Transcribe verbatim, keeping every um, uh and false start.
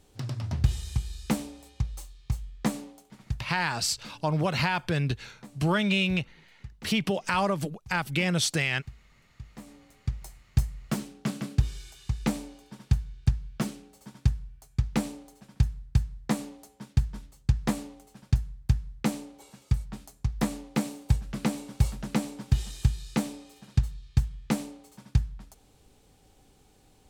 Pass on what happened bringing people out of Afghanistan.